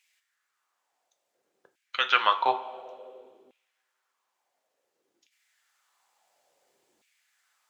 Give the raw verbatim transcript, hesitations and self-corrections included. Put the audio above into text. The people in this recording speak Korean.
간접 많고?